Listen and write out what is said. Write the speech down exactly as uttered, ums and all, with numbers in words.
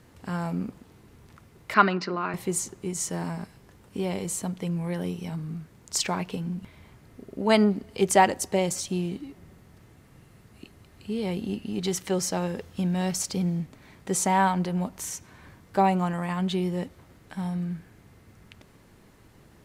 um, coming to life is, is uh, yeah, is something really um, striking. When it's at its best, you, yeah, you, you just feel so immersed in the sound and what's going on around you that um,